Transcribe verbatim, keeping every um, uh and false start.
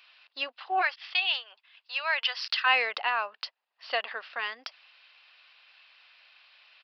"You poor thing, you are just tired out," said her friend.